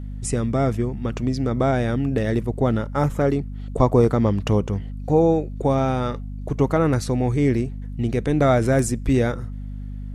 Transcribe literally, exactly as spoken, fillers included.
jinsi ambavyo matumizi mabaya ya muda yalivyokuwa na athari kwako wewe kama mtoto. Kwa kwa kutokana na somo hili, ningependa wazazi pia